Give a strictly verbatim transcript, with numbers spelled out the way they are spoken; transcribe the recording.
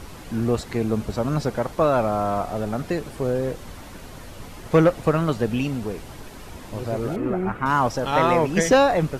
Los que lo empezaron a sacar para adelante fue, fue lo, fueron los de Blim, güey. O sea, la, la, ajá, o sea, ah, Televisa okay. empezó